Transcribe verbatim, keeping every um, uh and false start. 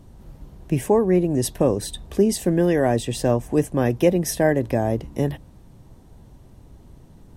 Before reading this post, please familiarize yourself with my Getting Started guide and